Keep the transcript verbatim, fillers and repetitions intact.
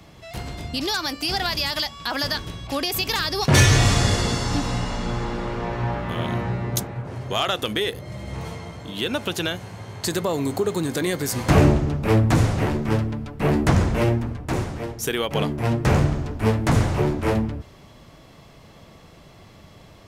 இன்னும் அவன் தீவிரவாதி ஆகல, அவ்வளவுதான். கூடிய சீக்கிரம் அதுவும். வாடா தம்பி, என்ன பிரச்சனை? சித்தப்பா உங்க கூட கொஞ்சம் தனியா பேசணும். சரி வா போலாம்.